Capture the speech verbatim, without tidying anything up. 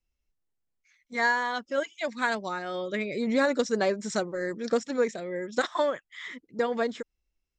Yeah, I feel like you're kinda wild. Like, you you have to go to the nice the suburbs. Go to the, like, suburbs. Don't don't venture